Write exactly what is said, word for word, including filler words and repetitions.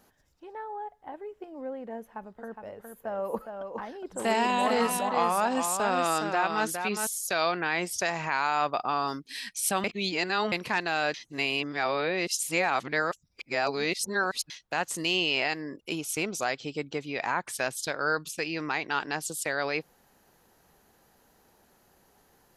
you know what? Everything really does have a purpose. Have a purpose. So, so I need to that learn more. Is that awesome. Is awesome. That must that be must... so nice to have um somebody, you know, and kind of name. Yeah, that's neat. And he seems like he could give you access to herbs that you might not necessarily